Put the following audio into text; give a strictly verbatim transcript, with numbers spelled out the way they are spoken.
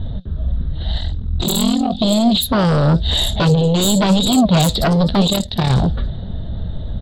and he saw and he lay by the impact of the projectile.